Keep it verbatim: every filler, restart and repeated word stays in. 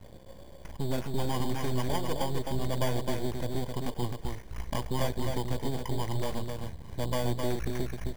Если мы можем еще на мод дополнительно добавить здесь катушку такую аккуратненькую катушку, можем даже добавить ее чуть-чуть